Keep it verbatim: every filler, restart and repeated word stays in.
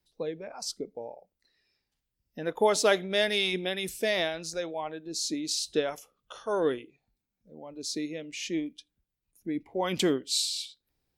play basketball. And of course, like many, many fans, they wanted to see Steph Curry. They wanted to see him shoot three-pointers.